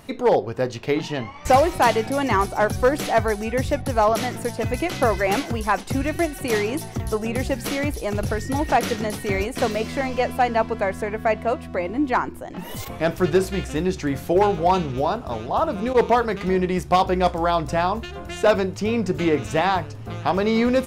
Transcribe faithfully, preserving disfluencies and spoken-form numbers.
April with education. So excited to announce our first ever Leadership Development Certificate program. We have two different series, the Leadership Series and the Personal Effectiveness Series, so make sure and get signed up with our certified coach, Brandon Johnson. And for this week's Industry four one one, a lot of new apartment communities popping up around town, seventeen to be exact. How many units